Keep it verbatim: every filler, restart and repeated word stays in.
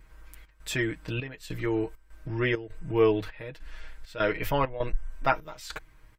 to the limits of your real world head. So if I want that, that's